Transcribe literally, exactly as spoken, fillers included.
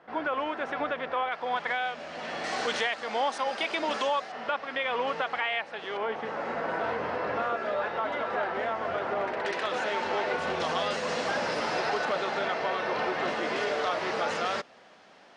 Segunda luta, segunda vitória contra o Jeff Monson. O que que mudou da primeira luta para essa de hoje? Nada, a tática foi a mesma, mas eu me cansei um pouco no segundo round. Não pude fazer o treino na forma que eu queria, eu estava meio cansado.